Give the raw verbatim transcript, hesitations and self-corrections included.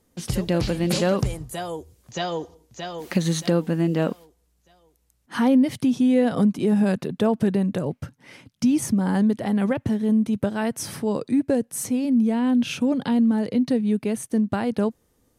to Doper Than Dope. Cause it's doper than dope. Hi Nifty hier und ihr hört Doper Than Dope. Diesmal mit einer Rapperin, die bereits vor über zehn Jahren schon einmal Interviewgästin bei Dope